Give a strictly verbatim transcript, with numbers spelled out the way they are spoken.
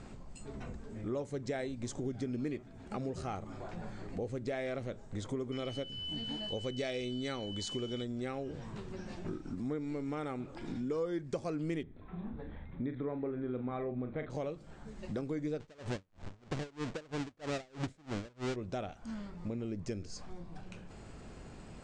loo fa jaay gis ko ko jënd minute amul xaar boo fa jaayee rafet gis ku la gën a rafet boo fa jaayee ñaaw gis ku la gën a ñaaw maanaam looy doxal minute nit romb la ni la maaloo mën fekk xoolal da nga koy gis ak téléphone téléphone di caméra di filmé warul dara mën na la jënd